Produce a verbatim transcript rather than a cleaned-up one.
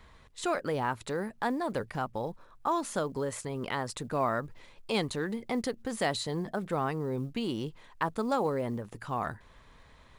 Shortly after, another couple, also glistening as to garb, entered and took possession of drawing room B at the lower end of the car.